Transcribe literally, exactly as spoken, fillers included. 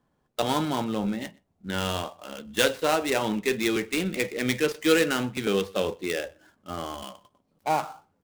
तमाम मामलों में जज साहब या उनके दिए हुए टीम एक एमिकस क्यूरे नाम की व्यवस्था होती है। हाँ,